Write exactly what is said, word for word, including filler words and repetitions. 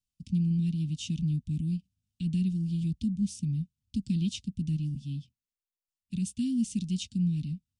К нему Марья вечернюю порой одаривал ее то бусами, то колечко подарил ей. Растаяло сердечко Мари,